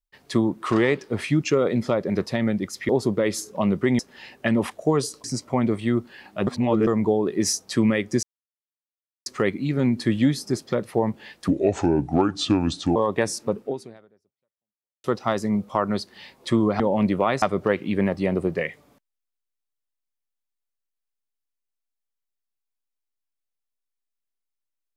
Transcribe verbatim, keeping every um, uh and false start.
to create a future in-flight entertainment experience also based on the bringing. And of course, business point of view, a small term goal is to make this break even, to use this platform to offer a great service to our guests, but also have it as advertising partners to have your own device, have a break even at the end of the day.